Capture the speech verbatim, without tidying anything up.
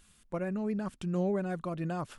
But I know enough to know when I've got enough.